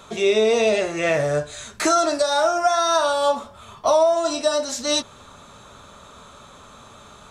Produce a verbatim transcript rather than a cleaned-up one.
Yeah, yeah. Couldn't go wrong. Oh, you got to sleep.